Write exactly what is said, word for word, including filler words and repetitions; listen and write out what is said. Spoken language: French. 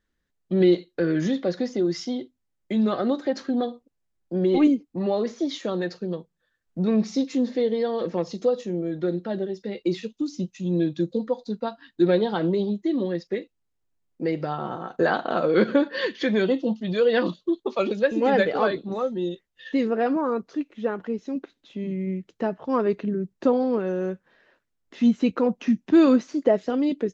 Mais heu, juste parce que c'est aussi une un autre être humain. Mais Oui. moi aussi, je suis un être humain. Donc si tu ne fais rien, enfin, si toi, tu me donnes pas de respect et surtout si tu ne te comportes pas de manière à mériter mon respect, mais bah, là, heu, je ne réponds plus de rien. Enfin, je sais pas si tu es Mouais, mais d'accord en avec moi, mais c'est vraiment un truc, j'ai l'impression que tu que tu apprends avec le temps, heu, puis c'est quand tu peux aussi t'affirmer parce